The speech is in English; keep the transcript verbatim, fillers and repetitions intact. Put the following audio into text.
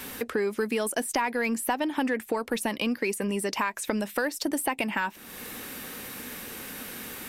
Prove reveals a staggering seven hundred four percent increase in these attacks from the first to the second half.